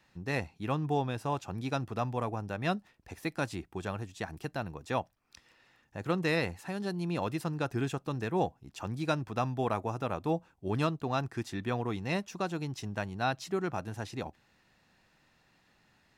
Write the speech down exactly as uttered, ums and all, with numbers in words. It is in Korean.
근데 이런 보험에서 전기간 부담보라고 한다면 백 세까지 보장을 해주지 않겠다는 거죠. 그런데 사연자님이 어디선가 들으셨던 대로 전기간 부담보라고 하더라도 오 년 동안 그 질병으로 인해 추가적인 진단이나 치료를 받은 사실이 없